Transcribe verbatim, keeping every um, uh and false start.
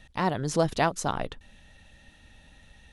Adam is left outside.